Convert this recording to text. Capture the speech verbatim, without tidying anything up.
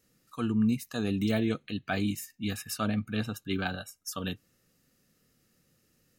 Columnista del diario El País y asesora a empresas privadas sobre